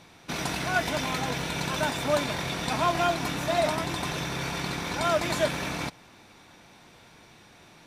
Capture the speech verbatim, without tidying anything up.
Oh, come on, oh, that's swimming. Now hold on, stay on. Oh, these are...